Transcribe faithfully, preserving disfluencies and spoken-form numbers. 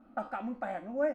ตักกะมึงแปลกนะเว้ย